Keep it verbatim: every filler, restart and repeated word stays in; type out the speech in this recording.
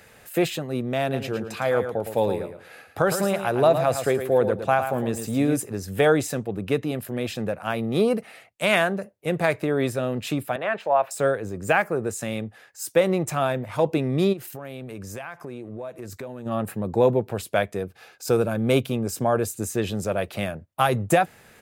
efficiently manage your entire portfolio. Personally, I love how straightforward their platform is to use. It is very simple to get the information that I need, and Impact Theory's own chief financial officer is exactly the same, spending time helping me frame exactly what is going on from a global perspective so that I'm making the smartest decisions that I can. I definitely